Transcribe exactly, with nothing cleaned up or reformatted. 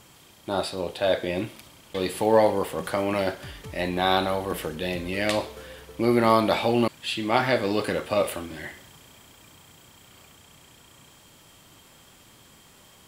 Nice little tap in. Four over for Kona and nine over for Danielle. Moving on to hole number. She might have a look at a putt from there.